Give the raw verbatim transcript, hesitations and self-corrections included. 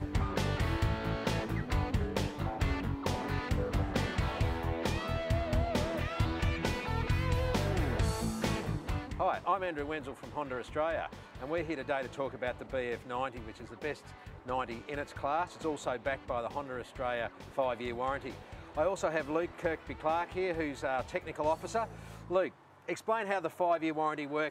Hi, I'm Andrew Wenzel from Honda Australia, and we're here today to talk about the B F ninety, which is the best ninety in its class. It's also backed by the Honda Australia five-year warranty. I also have Luke Kirkby-Clark here, who's our technical officer. Luke, explain how the five-year warranty works